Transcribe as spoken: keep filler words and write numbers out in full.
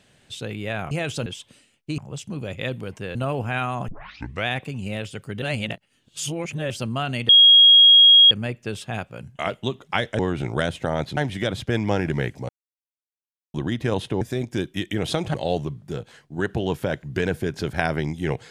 say, yeah, he has this. He, let's move ahead with it. Know-how, the backing, he has the credentials. Source has the money to, to make this happen. I, look, I stores and restaurants. Sometimes you got to spend money to make money. The retail store, I think that, you know, sometimes all the, the ripple effect benefits of having, you know,